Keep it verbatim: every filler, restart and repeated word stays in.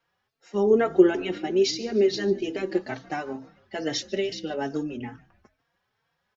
Fou una colònia fenícia més antiga que Cartago, que després la va dominar.